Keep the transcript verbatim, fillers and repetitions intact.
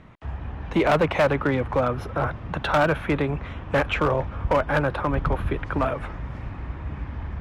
The other category of gloves are the tighter fitting, natural or anatomical fit glove.